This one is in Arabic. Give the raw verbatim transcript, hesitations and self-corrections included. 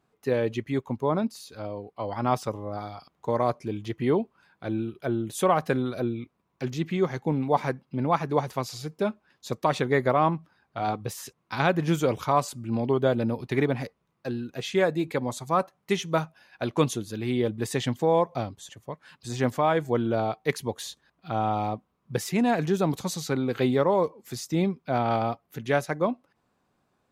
جي بي يو كومبوننتس او او عناصر كورات للجي بي يو. السرعه الجي بي يو حيكون واحد من واحد لواحد فاصلة ستة ستة عشر جيجا رام. بس هذا الجزء الخاص بالموضوع ده لانه تقريبا الاشياء دي كمواصفات تشبه الكونسولز اللي هي البلاي ستيشن فور اه بلاي ستيشن فور بلاي ستيشن فايف ولا اكس بوكس. آه بس هنا الجزء المتخصص اللي غيروه في ستيم آه في الجهاز حقهم